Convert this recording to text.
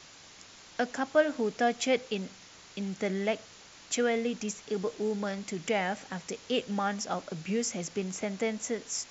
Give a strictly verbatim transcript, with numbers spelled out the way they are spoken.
A couple who tortured an intellectually disabled woman to death after eight months of abuse has been sentenced